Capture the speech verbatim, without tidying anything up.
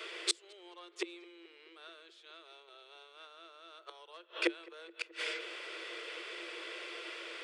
صورة ما شاء ركبك